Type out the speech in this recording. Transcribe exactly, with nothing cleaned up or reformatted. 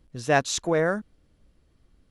Is that square?